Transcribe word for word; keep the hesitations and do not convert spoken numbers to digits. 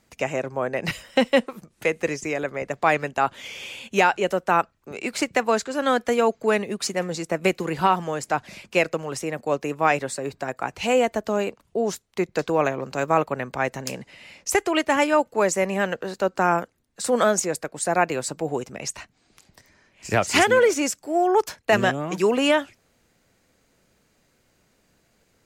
pitkähermoinen Petri siellä meitä paimentaa. Ja, ja tota, yksi sitten voisiko sanoa, että joukkueen yksi tämmöisistä veturihahmoista kertoi mulle siinä, kun oltiin vaihdossa yhtä aikaa, että hei, että toi uusi tyttö tuolla, jolla on toi valkoinen paita, niin se tuli tähän joukkueeseen ihan tota, sun ansiosta, kun sä radiossa puhuit meistä. Hän siis oli siis kuullut, tämä no. Julia.